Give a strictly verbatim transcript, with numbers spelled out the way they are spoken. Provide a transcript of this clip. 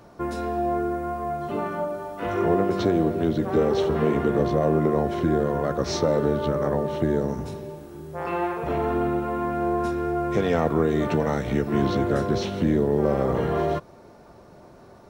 Well, let me tell you what music does for me, because I really don't feel like a savage, and I don't feel any outrage when I hear music. I just feel love.